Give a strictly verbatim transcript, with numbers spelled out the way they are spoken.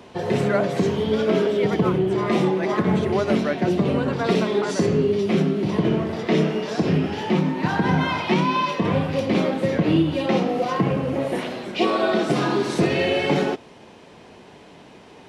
This dress. She ever got sorry. Like she wore the red dress. She wore the red dress on